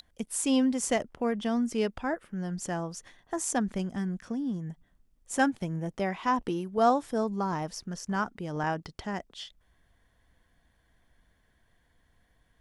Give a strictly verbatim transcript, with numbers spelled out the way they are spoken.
It seemed to set poor Jonesy apart from themselves as something unclean, something that their happy, well-filled lives must not be allowed to touch.